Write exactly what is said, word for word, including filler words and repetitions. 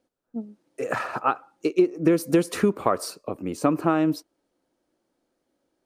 Mm. It, I, it, there's there's two parts of me. Sometimes